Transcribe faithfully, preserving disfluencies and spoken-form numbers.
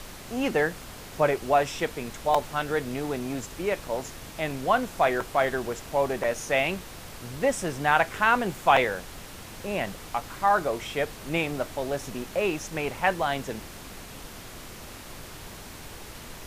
either, but it was shipping twelve hundred new and used vehicles, and one firefighter was quoted as saying, "This is not a common fire." And a cargo ship named the Felicity Ace made headlines in